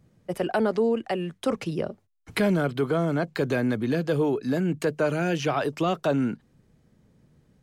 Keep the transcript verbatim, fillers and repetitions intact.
الأناضول التركية. كان أردوغان أكد أن بلاده لن تتراجع إطلاقاً